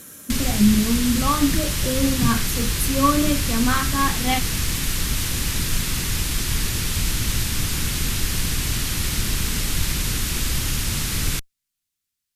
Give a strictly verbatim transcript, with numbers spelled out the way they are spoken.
Prende un blog e una sezione chiamata Rap.